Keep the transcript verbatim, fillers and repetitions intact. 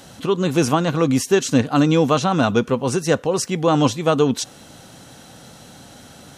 trudnych wyzwaniach logistycznych, ale nie uważamy, aby propozycja Polski była możliwa do utrzymania.